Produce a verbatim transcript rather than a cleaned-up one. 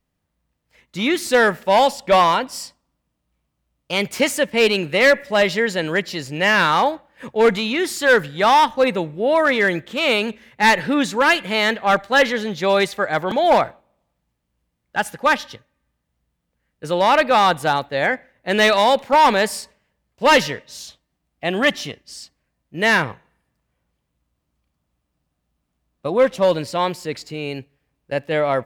Do you serve false gods, anticipating their pleasures and riches now, or do you serve Yahweh the warrior and king, at whose right hand are pleasures and joys forevermore? That's the question. There's a lot of gods out there, and they all promise pleasures and riches now. But we're told in Psalm sixteen that there are